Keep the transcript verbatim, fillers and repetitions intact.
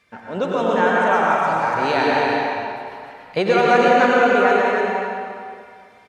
Untuk penggunaan selama seharian, Idul Adha enam kelebihan.